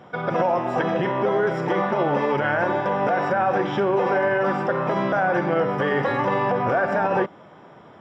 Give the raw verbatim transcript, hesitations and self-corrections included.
The Hawks to keep the whiskey cold, and that's how they show their respect for Paddy Murphy. That's how they